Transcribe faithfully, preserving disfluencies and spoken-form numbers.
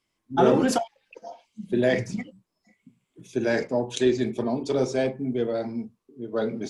Hallo, vielleicht, vielleicht abschließend von unserer Seite. Wir, waren, wir, waren, wir